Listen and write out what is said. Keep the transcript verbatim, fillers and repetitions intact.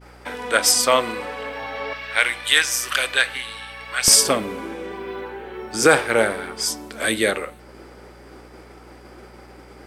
دستان هرگز قدحی مستان، زهر است اگر